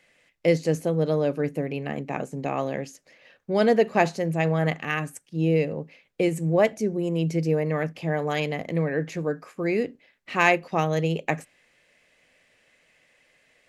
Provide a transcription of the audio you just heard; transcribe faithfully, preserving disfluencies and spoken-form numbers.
is just a little over thirty-nine thousand dollars. One of the questions I want to ask you is, what do we need to do in North Carolina in order to recruit high quality ex-